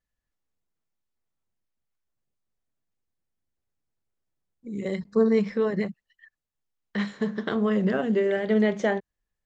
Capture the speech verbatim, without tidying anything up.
Y después mejora. Bueno, le daré una chance.